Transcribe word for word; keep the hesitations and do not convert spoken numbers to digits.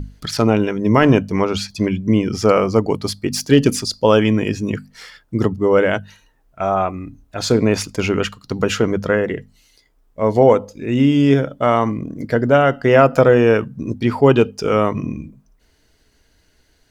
персональное внимание, ты можешь с этими людьми за, за год успеть встретиться с половиной из них, грубо говоря, а, особенно если ты живешь в какой-то большой метроэрии. Вот, и а, когда креаторы приходят а,